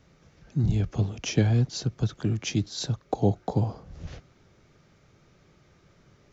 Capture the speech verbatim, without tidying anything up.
не получается подключиться к окко